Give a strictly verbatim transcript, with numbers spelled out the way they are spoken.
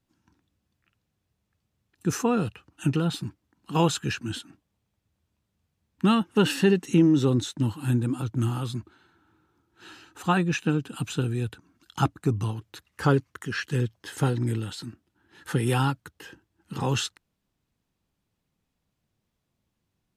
Gefeuert, entlassen, rausgeschmissen. Na, was fällt ihm sonst noch ein, dem alten Hasen? Freigestellt, abserviert, abgebaut, kaltgestellt, fallen gelassen, verjagt, raus